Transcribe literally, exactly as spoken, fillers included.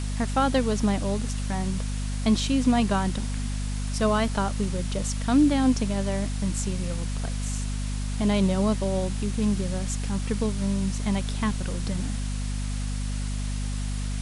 Her father was my oldest friend, and she's my goddaughter, so I thought we would just come down together and see the old place. And I know of old you can give us comfortable rooms and a capital dinner.